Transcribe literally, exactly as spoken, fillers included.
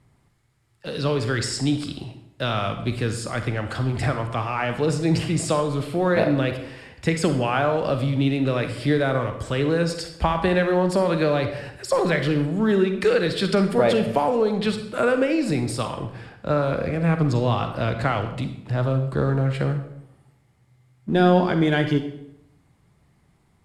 is always very sneaky uh, because I think I'm coming down off the high of listening to these songs before it, yeah. and like it takes a while of you needing to like hear that on a playlist pop in every once in a while to go like, that song's actually really good. It's just unfortunately right. following just an amazing song. Uh, it happens a lot. Uh, Kyle, do you have a grower not shower? No, I mean I could.